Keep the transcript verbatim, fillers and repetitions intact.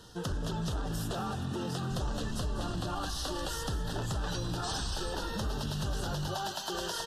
Try to stop this, fight till I'm nauseous, cause I will not quit, because I want this.